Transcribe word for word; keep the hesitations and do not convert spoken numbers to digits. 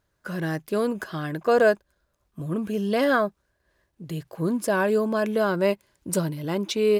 घरांत येवन घाण करत म्हूण भिल्लें हांव, देखून जाळयो मारल्यो हांवें जनेलांचेर.